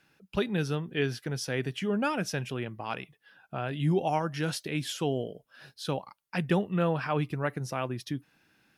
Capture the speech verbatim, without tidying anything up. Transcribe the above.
Platonism is going to say that you are not essentially embodied. Uh, you are just a soul. So I don't know how he can reconcile these two